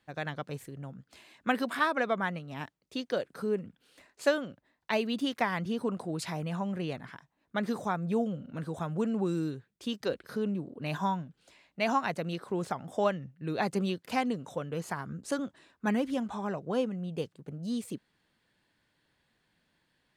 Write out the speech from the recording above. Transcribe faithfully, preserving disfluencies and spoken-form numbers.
แล้วก็นางก็ไปซื้อนมมันคือภาพอะไรประมาณอย่างเงี้ยที่เกิดขึ้นซึ่งไอ้วิธีการที่คุณครูใช้ในห้องเรียนนะคะมันคือความยุ่งมันคือความวุ่นวือที่เกิดขึ้นอยู่ในห้องในห้องอาจจะมีครูสองคนหรืออาจจะมีแค่หนึ่งคนด้วยซ้ำซึ่งมันไม่เพียงพอหรอกเว้ยมันมีเด็กอยู่เป็นยี่สิบ